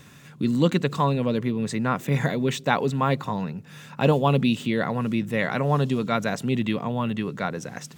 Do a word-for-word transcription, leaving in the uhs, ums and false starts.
We look at the calling of other people and we say, not fair. I wish that was my calling. I don't want to be here. I want to be there. I don't want to do what God's asked me to do. I want to do what God has asked